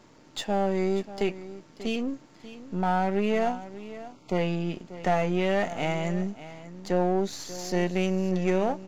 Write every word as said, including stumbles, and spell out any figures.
Choi Teck Tin, Maria Dyer and Joscelyn Yeo